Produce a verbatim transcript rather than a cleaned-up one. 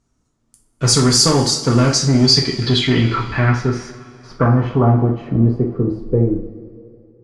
As a result, the Latin music industry encompasses Spanish-language music from Spain.